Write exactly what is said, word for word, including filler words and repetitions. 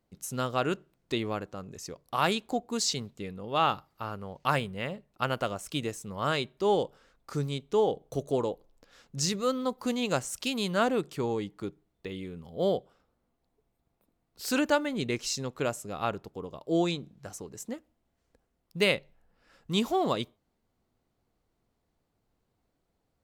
つながるって言われたんですよ。愛国心っていうのはあの愛ね、あなたが好きですの愛と国と心、自分の国が好きになる教育っていうのをするために歴史のクラスがあるところが多いんだそうですね。で、日本は